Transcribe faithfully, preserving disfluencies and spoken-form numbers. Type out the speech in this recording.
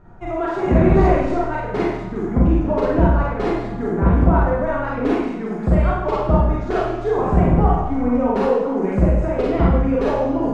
My shit every day, shut like a bitch do. You keep pulling up like a bitch do. Now you bobbing around like a bitch do. You say I'm fucked up, bitch, look at you. I say fuck you and your whole crew. They say saying now would be a bold move.